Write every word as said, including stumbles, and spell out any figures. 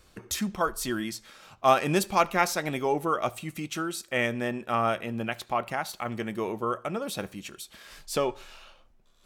two-part series. Uh, in this podcast, I'm going to go over a few features, and then uh, in the next podcast, I'm going to go over another set of features. So